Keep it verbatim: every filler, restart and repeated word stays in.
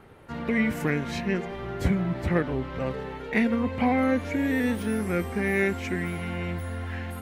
three French hens, two turtle doves, and a partridge in the pear tree.